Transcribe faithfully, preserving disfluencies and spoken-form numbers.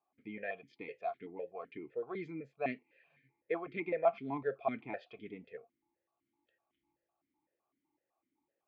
the United States after World War Two for reasons that it would take a much longer podcast to get into.